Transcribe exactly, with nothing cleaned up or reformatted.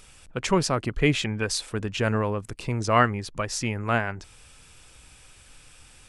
A choice occupation this for the general of the king's armies by sea and land.